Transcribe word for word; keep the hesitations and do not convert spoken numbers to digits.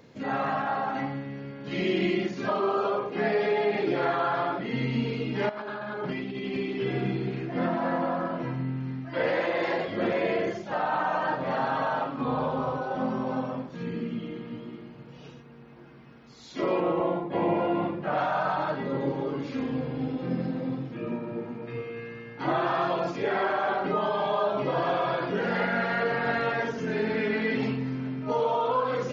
Pois